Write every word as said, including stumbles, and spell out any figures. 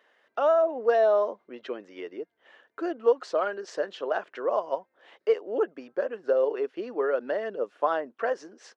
"Oh, well," rejoins the idiot, "good looks aren't essential after all. It would be better, though, if he were a man of fine presence.